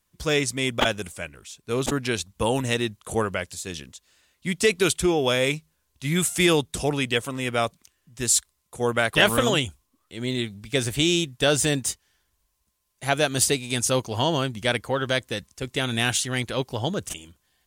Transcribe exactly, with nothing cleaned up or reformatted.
plays made by the defenders. Those were just boneheaded quarterback decisions. You take those two away, do you feel totally differently about this quarterback? Definitely. I mean, because if he doesn't have that mistake against Oklahoma, you got a quarterback that took down a nationally ranked Oklahoma team.